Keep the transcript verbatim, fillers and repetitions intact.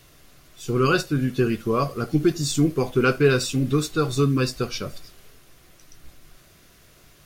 Sur le reste du territoire, la compétition porte l'appellation d'Osterzonenmeisterschaft.